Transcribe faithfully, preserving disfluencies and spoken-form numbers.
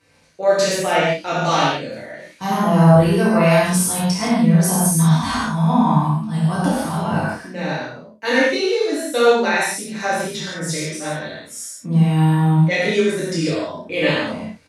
or just like a body mover? I don't know, but either way, I'm just like, ten years, that's not that long. Like, what the fuck? No. And I think it was so less because he turned state's evidence. Yeah. Like, he was a deal, you know?